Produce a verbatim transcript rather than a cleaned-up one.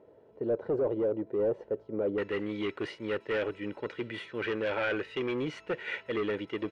C'est la trésorière du P S, Fatima Yadani, est co-signataire d'une contribution générale féministe. Elle est l'invitée de